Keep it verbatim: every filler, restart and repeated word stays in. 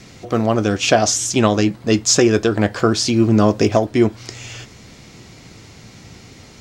open one of their chests, you know, they, they'd say that they're going to curse you even though they help you.